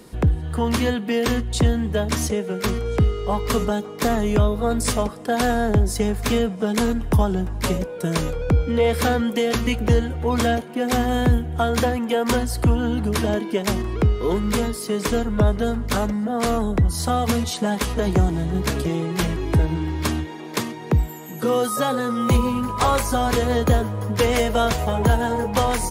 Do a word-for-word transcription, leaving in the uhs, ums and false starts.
Ko'ngil berib chindan sevib, oqibatda yolg'on soxta sevgi bilan qolib ketdim. Ne ham derdik dil ularga, aldanganmiz kulgularga. Unga sezdirmadim ammo sog'inchlarda yonib ketdim. Go'zalimning ozoridan bevafolar boz